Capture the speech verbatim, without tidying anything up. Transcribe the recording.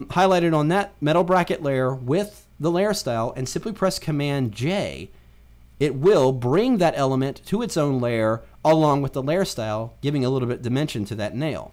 highlighted on that metal bracket layer with the layer style and simply press Command J, it will bring that element to its own layer along with the layer style, giving a little bit of dimension to that nail.